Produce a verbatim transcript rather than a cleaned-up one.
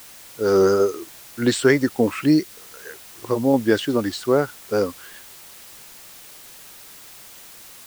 Heu, l'historique des conflits, vraiment bien sûr dans l'histoire, heu